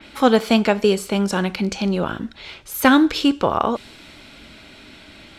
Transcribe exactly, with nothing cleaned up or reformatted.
to think of these things on a continuum. Some people